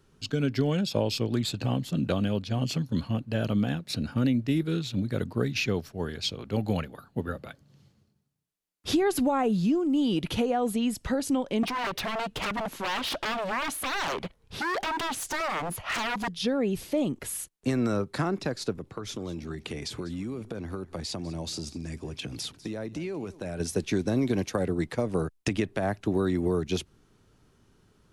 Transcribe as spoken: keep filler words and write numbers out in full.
is going to join us. Also, Lisa Thompson, Donnell Johnson from Hunt Data Maps and Hunting Divas, and we got a great show for you, so don't go anywhere. We'll be right back. Here's why you need K L Z's personal injury attorney, Kevin Fresh, on your side. He understands how the jury thinks. In the context of a personal injury case where you have been hurt by someone else's negligence, the idea with that is that you're then going to try to recover to get back to where you were just